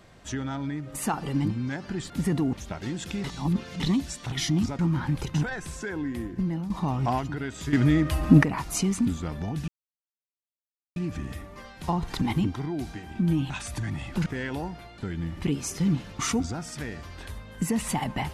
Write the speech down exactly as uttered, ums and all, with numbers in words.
Nacionalni, savremeni, nepristup, zadup, starinski, moderni, strašni, romantični, veseli, melanholični, agresivni, graciozni, zavodljivi, otmeni, grubi, ne, rastveni, telo, tojni, pristojni, šu, za svet, za sebe.